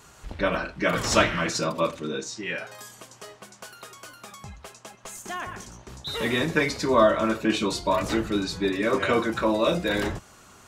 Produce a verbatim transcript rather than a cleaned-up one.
Gotta, gotta psych myself up for this. Yeah. Start. Again, thanks to our unofficial sponsor for this video, yeah. Coca-Cola. They're